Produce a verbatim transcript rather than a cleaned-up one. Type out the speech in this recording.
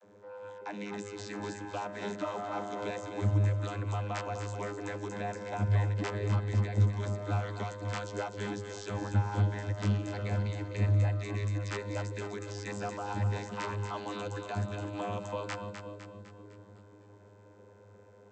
I needed some shit with some fly bands, dog. I feel classy whip with that blunt in my mouth. I just swerving that whip at a cop and the gray. My bitch got good pussy, fly across the country. I feel it's for sure when I hop in the key. I got me a Bentley, I did it in Jenny. I'm still with the shits, I'm a high deck. I'm unorthodox than a motherfucker.